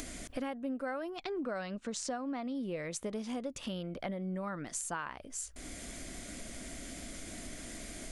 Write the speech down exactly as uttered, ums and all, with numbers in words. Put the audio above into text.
It had been growing and growing for so many years that it had attained an enormous size.